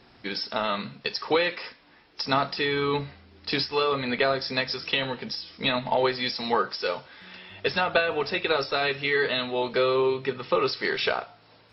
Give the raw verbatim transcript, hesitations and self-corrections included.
Um, it's quick. It's not too too slow. I mean, the Galaxy Nexus camera could, you know, always use some work. So it's not bad. We'll take it outside here and we'll go give the photosphere a shot.